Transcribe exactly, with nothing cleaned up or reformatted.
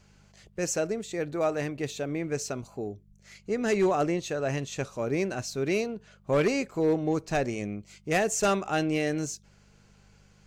פסלים שירדו עליהם גשמים ושמחו. אם היו עלין שלהן שחורין אסורין, הוריקו מותרין. You had some onions